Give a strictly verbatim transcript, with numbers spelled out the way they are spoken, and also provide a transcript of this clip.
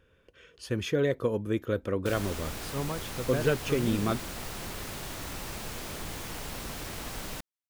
jsem šel jako obvykle programovat. Od zatčení mag...